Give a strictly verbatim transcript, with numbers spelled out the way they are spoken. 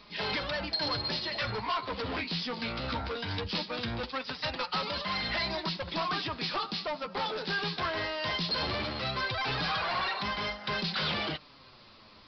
Get ready for adventure and remarkable feats. You'll meet Coopers, the troopers, the princes, and the others. Hanging with the plumbers, you'll be hooked on the brothers to the bridge.